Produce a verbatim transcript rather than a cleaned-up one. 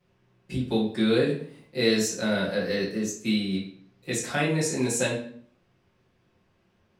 people good is uh, is the is kindness in the sense